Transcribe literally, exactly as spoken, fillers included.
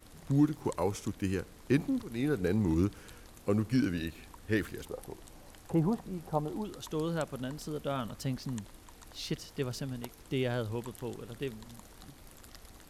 burde kunne afslutte det her, enten på den ene eller den anden måde, og nu gider vi ikke have flere spørgsmål. Kan I huske, at I er kommet ud og stået her på den anden side af døren og tænkt sådan, shit, det var simpelthen ikke det, jeg havde håbet på, eller det,